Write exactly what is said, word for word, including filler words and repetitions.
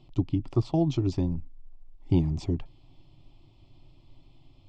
"To keep the soldiers in," he answered.